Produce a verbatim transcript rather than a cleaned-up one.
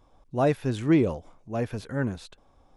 Life is real. Life is earnest.